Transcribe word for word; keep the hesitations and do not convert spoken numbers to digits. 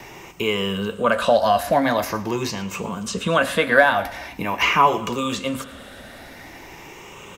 is what I call a formula for blues influence. If you want to figure out, you know, how blues influence